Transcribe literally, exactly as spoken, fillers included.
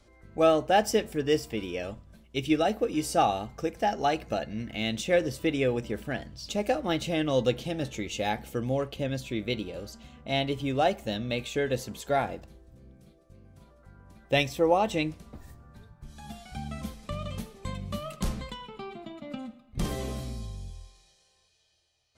Well, that's it for this video. If you like what you saw, click that like button and share this video with your friends. Check out my channel, The Chemistry Shack, for more chemistry videos, and if you like them, make sure to subscribe. Thanks for watching!